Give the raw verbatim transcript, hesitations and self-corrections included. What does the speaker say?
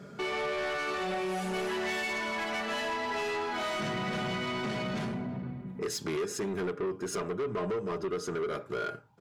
S B S Sinhala ප්‍රවෘත්ති සමග මම මధుර සෙනවිරත්න.